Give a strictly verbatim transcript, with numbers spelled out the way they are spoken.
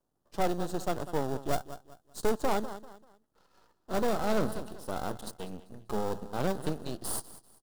Tried him as a centre forward, yeah. Still time. I don't, I don't think it's that. I just think Gordon, I don't think it's